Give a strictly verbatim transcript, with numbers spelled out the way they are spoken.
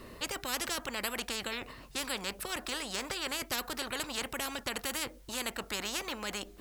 இந்த பாதுகாப்பு நடவடிக்கைகள் எங்கள் நெட்வொர்க்கில் எந்த இணைய தாக்குதல்களும் ஏற்படாமல் தடுத்தது எனக்கு பெரிய நிம்மதி.